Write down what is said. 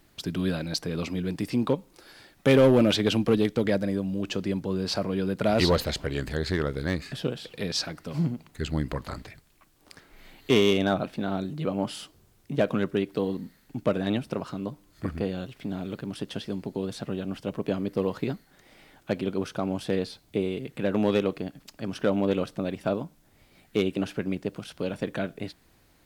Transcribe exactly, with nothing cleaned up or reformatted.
constituida en este dos mil veinticinco. Pero bueno, sí que es un proyecto que ha tenido mucho tiempo de desarrollo detrás. Y vuestra experiencia, que sí que la tenéis. Eso es. Exacto. Que es muy importante. Eh, nada, al final llevamos ya con el proyecto un par de años trabajando, porque uh-huh. al final lo que hemos hecho ha sido un poco desarrollar nuestra propia metodología. Aquí lo que buscamos es eh, crear un modelo que hemos creado un modelo estandarizado eh, que nos permite pues poder acercar es,